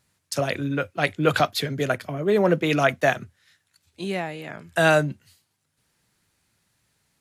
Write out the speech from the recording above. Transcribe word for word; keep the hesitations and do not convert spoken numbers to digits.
to like look like look up to and be like, oh, I really want to be like them. Yeah, yeah. Um,